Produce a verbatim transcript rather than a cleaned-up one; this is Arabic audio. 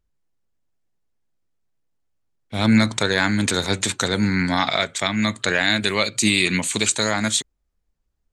فهمنا اكتر يا عم، انت دخلت في كلام معقد. فهمنا اكتر. يعني انا دلوقتي المفروض اشتغل على نفسي